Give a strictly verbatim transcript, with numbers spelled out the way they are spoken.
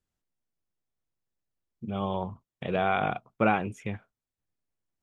No, era Francia.